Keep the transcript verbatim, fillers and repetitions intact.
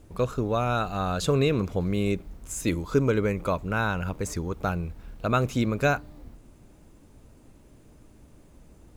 ก็คือว่าช่วงนี้เหมือนผมมีสิวขึ้นบริเวณกรอบหน้านะครับเป็นสิวอุดตันแล้วบางทีมันก็